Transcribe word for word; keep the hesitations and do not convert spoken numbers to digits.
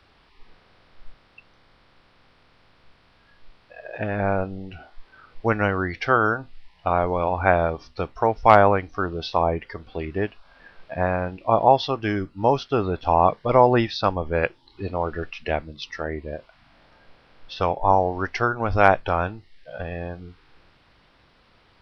And when I return, I will have the profiling for the side completed, and I'll also do most of the top, but I'll leave some of it in order to demonstrate it. So I'll return with that done, and